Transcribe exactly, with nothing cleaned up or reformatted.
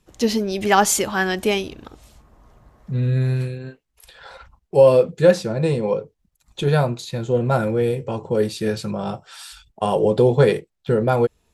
就是你比较喜欢的电影吗？嗯，我比较喜欢电影，我就像之前说的漫威，包括一些什么啊、我都会，就是漫威。